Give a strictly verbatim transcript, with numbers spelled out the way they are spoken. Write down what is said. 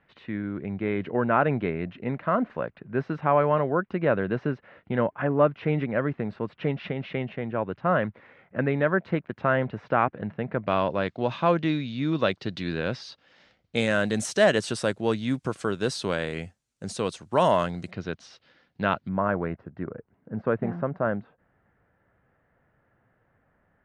to engage or not engage in conflict. This is how I want to work together. This is, you know, I love changing everything, so let's change, change, change, change all the time. And they never take the time to stop and think about, like, well, how do you like to do this? And instead, it's just like, well, you prefer this way, and so it's wrong because it's not my way to do it. And so I think yeah. sometimes